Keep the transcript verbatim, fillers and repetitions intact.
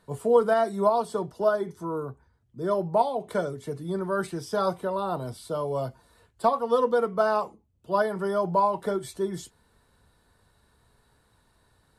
Before that, you also played for the old ball coach at the University of South Carolina. So uh, talk a little bit about playing for the old ball coach, Steve.